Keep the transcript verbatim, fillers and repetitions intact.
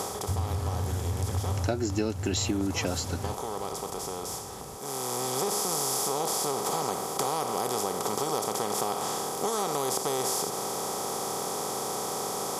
Как сделать красивый участок?